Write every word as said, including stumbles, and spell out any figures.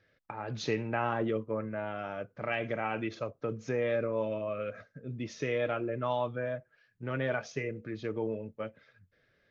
a gennaio con eh, tre gradi sotto zero, eh, di sera alle nove, non era semplice comunque.